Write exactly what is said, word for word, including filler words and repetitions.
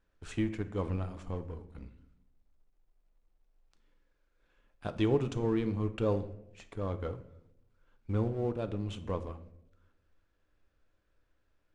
the future Governor of Hoboken. At the Auditorium Hotel, Chicago, Millward Adams' brother,